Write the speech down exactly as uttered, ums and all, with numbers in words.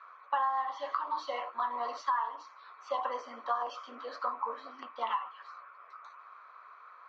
Para darse a conocer, Manuel Sáenz se presentó a distintos concursos literarios.